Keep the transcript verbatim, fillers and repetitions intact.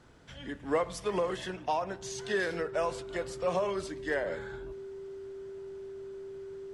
It rubs the lotion on its skin or else it gets the hose again.